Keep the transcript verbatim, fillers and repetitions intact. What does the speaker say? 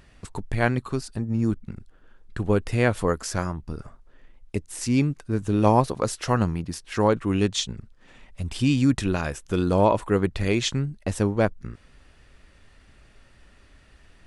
of Copernicus and Newton, to Voltaire for example, it seemed that the laws of astronomy destroyed religion, and he utilized the law of gravitation as a weapon.